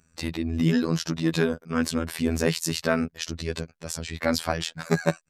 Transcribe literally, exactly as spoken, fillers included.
Täte in Lille und studierte neunzehnhundertvierundsechzig dann, studierte, das ist natürlich ganz falsch,